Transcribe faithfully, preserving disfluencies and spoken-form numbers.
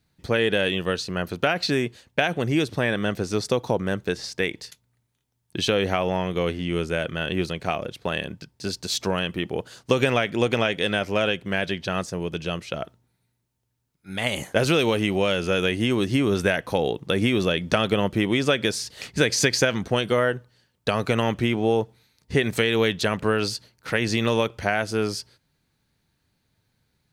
Played at University of Memphis. But actually, back when he was playing at Memphis, it was still called Memphis State. To show you how long ago he was at, he was in college playing, just destroying people, looking like looking like an athletic Magic Johnson with a jump shot. Man, that's really what he was. Like he was, he was that cold. Like he was like dunking on people. He's like a, he's like six seven point guard, dunking on people, hitting fadeaway jumpers, crazy no look passes.